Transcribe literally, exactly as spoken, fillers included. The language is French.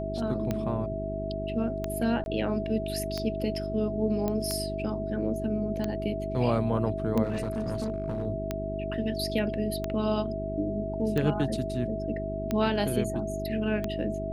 Je te Hem, comprends, ouais. tu vois? Ça et un peu tout ce qui est peut-être, heu, romance, genre vraiment ça me monte à la tête. Ouais, moi non plus, ouais, les Ouais, comme ça. influences, vraiment, Je préfère tout ce qui est un peu sport ou c'est combat, ce répétitif, genre de trucs. Voilà, c'est c'est ça, répétitif. c'est toujours la même chose.